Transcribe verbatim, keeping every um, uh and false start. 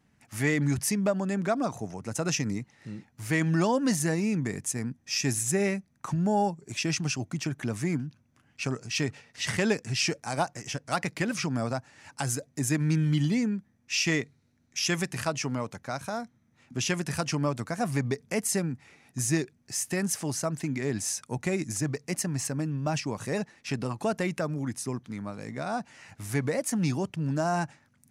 והם יוצאים בהמונים גם לרחובות, לצד השני, mm. והם לא מזהים בעצם שזה כמו כשיש משרוקית של כלבים, של, ש, שחלק, ש, ש, רק הכלב שומע אותה, אז זה מין מילים ששבט אחד שומע אותה ככה, ושבט אחד שומע אותו ככה, ובעצם זה stands for something else, אוקיי? זה בעצם מסמן משהו אחר, שדרכו אתה היית אמור לצלול פנימה רגע, ובעצם נראות תמונה